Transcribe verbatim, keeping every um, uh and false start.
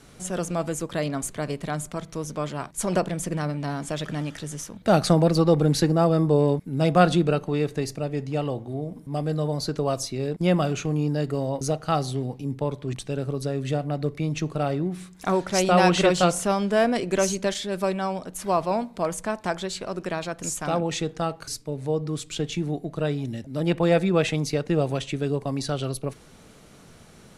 Rozmowy z Ukrainą w sprawie transportu zboża są dobrym sygnałem na zażegnanie kryzysu? Tak, są bardzo dobrym sygnałem, bo najbardziej brakuje w tej sprawie dialogu. Mamy nową sytuację. Nie ma już unijnego zakazu importu czterech rodzajów ziarna do pięciu krajów. A Ukraina grozi tak... sądem i grozi też wojną cłową. Polska także się odgraża tym samym. Stało się tak z powodu sprzeciwu Ukrainy. No nie pojawiła się inicjatywa właściwego komisarza do spraw